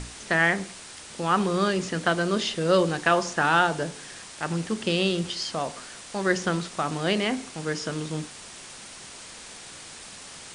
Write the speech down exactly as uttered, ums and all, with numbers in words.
estar com a mãe, sentada no chão, na calçada, tá muito quente, sol. Conversamos com a mãe, né? Conversamos um